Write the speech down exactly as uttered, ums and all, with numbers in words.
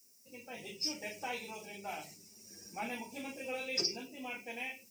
ಹೆಚ್ಚು ಡೆತ್ ಆಗಿರೋದ್ರಿಂದ ಮಾನ್ಯ ಮುಖ್ಯಮಂತ್ರಿಗಳಲ್ಲಿ ವಿನಂತಿ ಮಾಡ್ತೇನೆ.